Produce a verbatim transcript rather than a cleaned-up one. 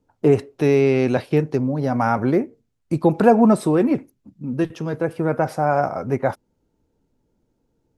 Este, la gente muy amable y compré algunos souvenirs. De hecho, me traje una taza de café